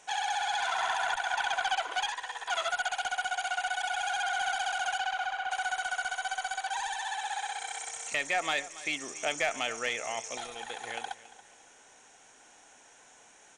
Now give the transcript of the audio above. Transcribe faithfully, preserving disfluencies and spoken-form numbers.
Okay, I've got my feed, I've got my rate off a little bit here.